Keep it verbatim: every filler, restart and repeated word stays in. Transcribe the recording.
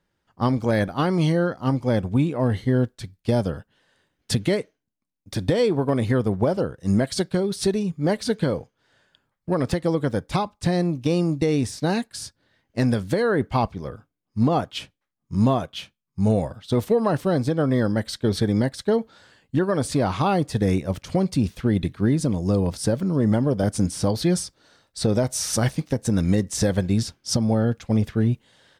I'm glad I'm here. I'm glad we are here together. To get, today, we're going to hear the weather in Mexico City, Mexico. We're going to take a look at the top ten game day snacks and the very popular, much, much more. So for my friends in or near Mexico City, Mexico, you're going to see a high today of twenty-three degrees and a low of seven. Remember, that's in Celsius. So that's, I think that's in the mid seventies somewhere, twenty-three.